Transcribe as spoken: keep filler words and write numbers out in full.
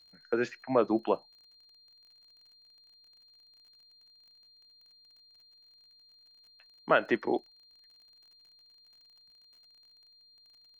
Fazes tipo uma dupla. Mano, tipo...